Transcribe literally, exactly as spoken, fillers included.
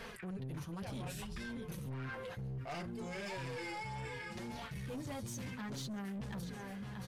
und informativ. Aktuell. Hinsetzen, anschnallen, anschnallen, anschnallen.